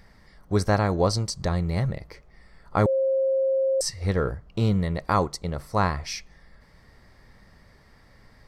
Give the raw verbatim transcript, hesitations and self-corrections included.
was that I wasn't dynamic. I was a hitter, in and out in a flash.